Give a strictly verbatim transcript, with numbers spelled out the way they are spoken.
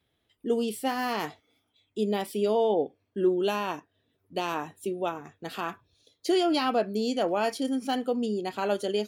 ลูอิซ่าอินาซิโอลูลาดาซิวานะคะชื่อยาวๆแบบนี้แต่ว่าชื่อสั้นๆก็มีนะคะเราจะเรียก